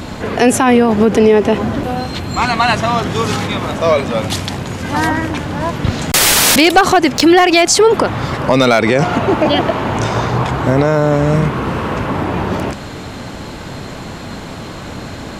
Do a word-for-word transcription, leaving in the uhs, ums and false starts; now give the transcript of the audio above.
inson yo'q bu dunyoda. Mana mana savol zo'r kelgan savol javob. Bebaho deb kimlarga aytish mumkin? Onalarga. Ana